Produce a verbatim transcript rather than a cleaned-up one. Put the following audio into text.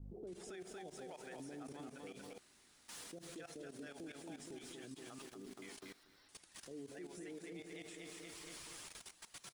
also for profits and money. Just as there will be teachers to come from you. They will think it